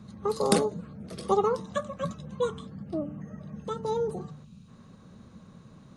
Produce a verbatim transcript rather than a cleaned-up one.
Okay. There you go. Look. That ends.